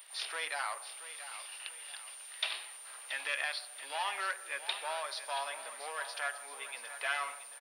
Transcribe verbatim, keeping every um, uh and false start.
straight out, straight out, straight out. And that as longer that the ball is falling, the more it starts moving in the down